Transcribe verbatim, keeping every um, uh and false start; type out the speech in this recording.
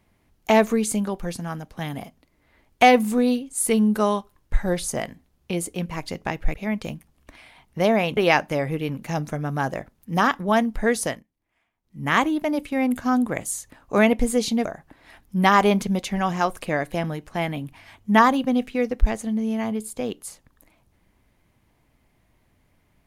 Every single person on the planet, every single person is impacted by parenting. There ain't anybody out there who didn't come from a mother. Not one person. Not even if you're in Congress or in a position of power. Not into maternal health care or family planning. Not even if you're the President of the United States.